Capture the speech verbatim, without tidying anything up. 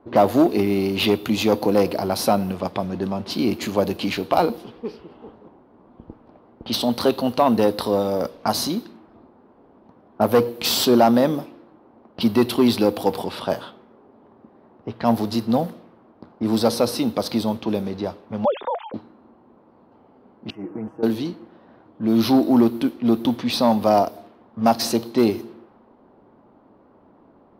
à vous, et j'ai plusieurs collègues, Alassane ne va pas me démentir, et tu vois de qui je parle, qui sont très contents d'être euh, assis avec ceux-là même qui détruisent leurs propres frères. Et quand vous dites non, ils vous assassinent parce qu'ils ont tous les médias. Mais moi, j'ai une seule vie. Le jour où le, le Tout-Puissant va m'accepter